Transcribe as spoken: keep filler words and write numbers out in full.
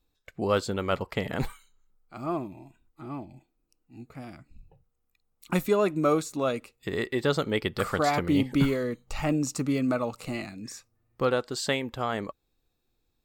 was in a metal can. Oh, oh, okay. I feel like most like it, it doesn't make a difference to me. Crappy beer tends to be in metal cans. But at the same time,